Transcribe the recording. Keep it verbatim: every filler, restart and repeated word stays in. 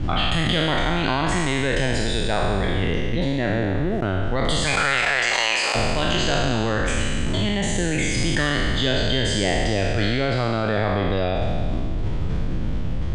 啊，有啊，你的开始是叫我也应该我不知道 a bunch of stuff in the works. Can't necessarily speak on it just just yet. Yeah, but you guys all know that how big they are.